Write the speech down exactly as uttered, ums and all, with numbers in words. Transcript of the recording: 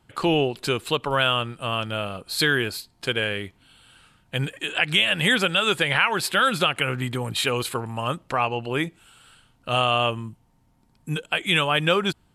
cool to flip around on uh, Sirius today. And again, here's another thing. Howard Stern's not going to be doing shows for a month, probably. Um, you know, I noticed